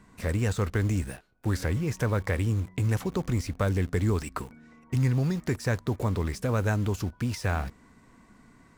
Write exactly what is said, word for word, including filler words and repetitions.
Caría sorprendida, pues ahí estaba Karim en la foto principal del periódico, en el momento exacto cuando le estaba dando su pizza a